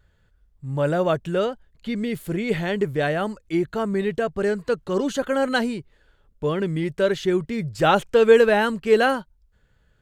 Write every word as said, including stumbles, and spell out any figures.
मला वाटलं की मी फ्री हँड व्यायाम एका मिनिटापर्यंत करू शकणार नाही, पण मी तर शेवटी जास्त वेळ व्यायाम केला.